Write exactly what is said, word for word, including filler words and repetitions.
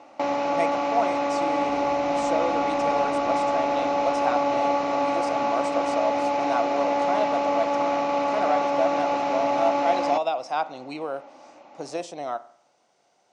make a point to show the retailers what's trending, what's happening, and we just immersed ourselves in that world kind of at the right time. Kind of right as DevNet was blowing up, right as all that was happening, we were positioning our